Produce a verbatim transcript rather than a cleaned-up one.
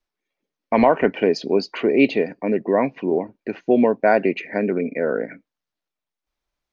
A marketplace was created on the ground floor, the former baggage handling area.